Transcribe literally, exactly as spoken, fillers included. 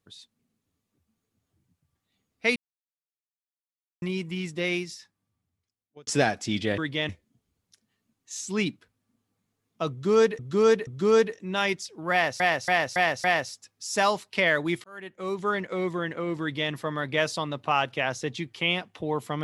Hey, need these days? What's that, T J? Again, sleep. A good, good, good night's rest, rest, rest, rest, rest. Self-care. We've heard it over and over and over again from our guests on the podcast that you can't pour from